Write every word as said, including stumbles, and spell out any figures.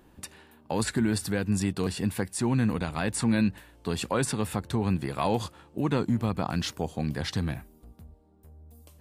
Ausgelöst werden sie durch Infektionen oder Reizungen, durch äußere Faktoren wie Rauch oder Überbeanspruchung der Stimme.